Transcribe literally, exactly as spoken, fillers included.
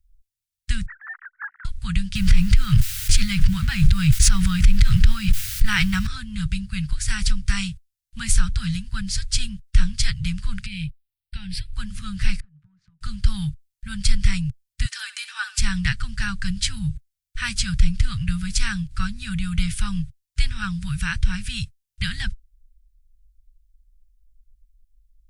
Từ tốc của đương kim thánh thượng chỉ lệch mỗi bảy tuổi so với thánh thượng thôi, lại nắm hơn nửa binh quyền quốc gia trong tay. mười sáu tuổi lĩnh quân xuất chinh, thắng trận đếm khôn kể, còn giúp quân vương khai khẩn vô số cương thổ, luôn chân thành. Từ thời tiên hoàng chàng đã công cao cấn chủ, hai triều thánh thượng đối với chàng có nhiều điều đề phòng. Tiên hoàng vội vã thoái vị, đỡ lập